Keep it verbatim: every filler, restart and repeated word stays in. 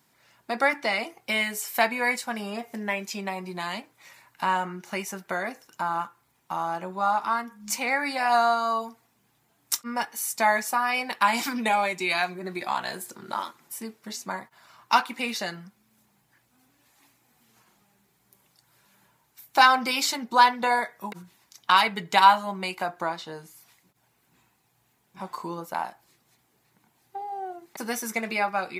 My birthday is February twenty-eighth in nineteen ninety-nine. Um, place of birth, uh, Ottawa, Ontario. Um, star sign, I have no idea. I'm going to be honest. I'm not super smart. Occupation. Foundation blender. Ooh. I bedazzle makeup brushes. How cool is that? So this is going to be about you.